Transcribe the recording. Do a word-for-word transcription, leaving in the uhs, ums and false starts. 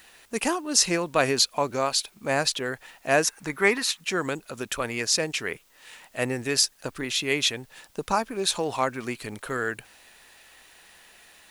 The Count was hailed by his august master as the greatest German of the twentieth century, and in this appreciation the populace wholeheartedly concurred.